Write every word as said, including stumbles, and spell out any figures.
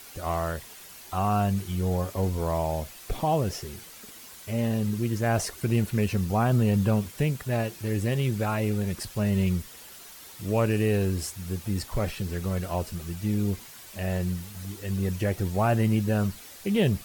are on your overall policy. And we just ask for the information blindly and don't think that there's any value in explaining what it is that these questions are going to ultimately do and and the objective why they need them. Again,